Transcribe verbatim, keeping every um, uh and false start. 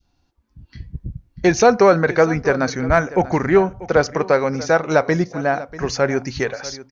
El salto al mercado internacional ocurrió tras protagonizar la película Rosario Tijeras.